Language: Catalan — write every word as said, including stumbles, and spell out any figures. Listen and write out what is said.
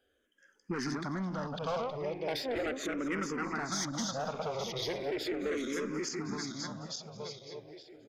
L'Ajuntament del Toro està convenient a donar una certa representació.